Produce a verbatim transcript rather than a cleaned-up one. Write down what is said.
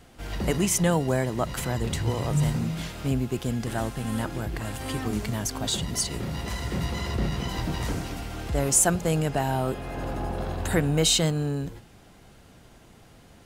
At least know where to look for other tools and maybe begin developing a network of people you can ask questions to. There's something about permission